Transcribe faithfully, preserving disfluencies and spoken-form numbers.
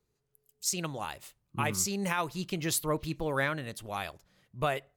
seen him live. Mm-hmm. I've seen how he can just throw people around, and it's wild. But